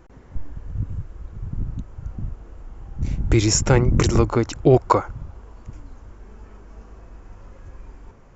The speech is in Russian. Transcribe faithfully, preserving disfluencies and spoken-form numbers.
перестань предлагать okko